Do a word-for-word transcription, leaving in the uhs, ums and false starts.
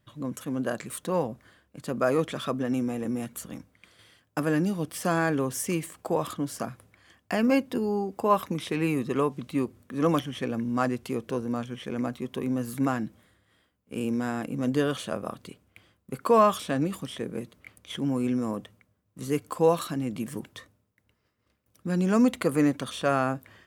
אנחנו גם צריכים לדעת לפתור את הבעיות שהחבלנים האלה מייצרים. אבל אני רוצה להוסיף כוח נוסף. האמת הוא כוח משלי, זה לא בדיוק, זה לא משהו שלמדתי אותו, זה משהו שלמדתי אותו עם הזמן, עם, ה, עם הדרך שעברתי. וכוח שאני חושבת שהוא מועיל מאוד, וזה כוח הנדיבות. ואני לא מתכוונת עכשיו